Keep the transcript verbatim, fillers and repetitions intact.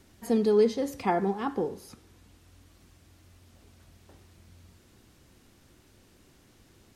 Some delicious caramel apples.